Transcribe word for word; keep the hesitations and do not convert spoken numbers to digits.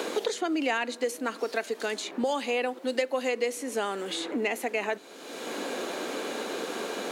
Outros familiares desse narcotraficante morreram no decorrer desses anos, nessa guerra.